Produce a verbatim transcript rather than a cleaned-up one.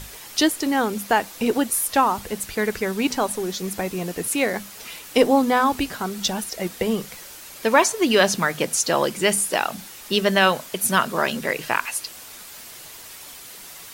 just announced that it would stop its peer-to-peer retail solutions by the end of this year. It will now become just a bank. The rest of the U S market still exists, though, even though it's not growing very fast.